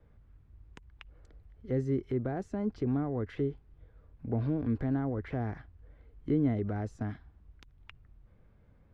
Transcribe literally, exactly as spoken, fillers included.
Yɛdze ebaasa nkyɛmu awɔtwe bɔ ho mpɛn awɔtwe a yenya ebaasa.